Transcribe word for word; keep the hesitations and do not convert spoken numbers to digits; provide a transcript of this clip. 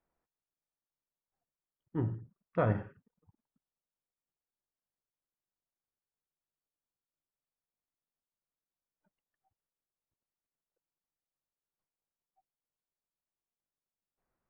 Mm, dai.